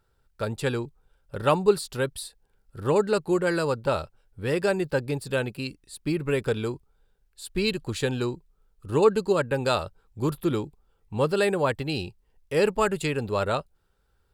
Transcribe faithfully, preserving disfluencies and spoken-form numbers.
కంచెలు, Rumble strips, రోడ్ల కూడళ్ల వద్ద వేగాన్ని తగ్గించడానికి స్పీడ్ బ్రేకర్లు, స్పీడ్ కుషన్లు, రోడ్డుకు అడ్డంగా గుర్తులు మొదలైన వాటిని ఏర్పాటు చేయడం ద్వారా